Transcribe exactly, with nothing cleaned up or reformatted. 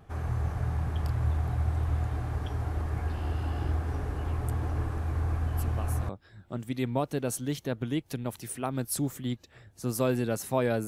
Zum Wasser. Und wie die Motte das Licht erblickt und auf die Flamme zufliegt, so soll sie das Feuer